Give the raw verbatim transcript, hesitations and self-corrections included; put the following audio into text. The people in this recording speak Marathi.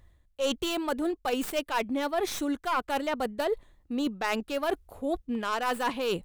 एटीएममधून पैसे काढण्यावर शुल्क आकारल्याबद्दल मी बँकेवर खूप नाराज आहे.